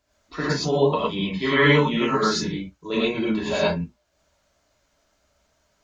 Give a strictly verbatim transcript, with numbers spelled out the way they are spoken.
Principal of the Imperial University Linghu Defen.